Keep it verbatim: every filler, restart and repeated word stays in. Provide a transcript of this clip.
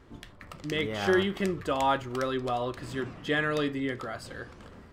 Make yeah. sure you can dodge really well because you're generally the aggressor.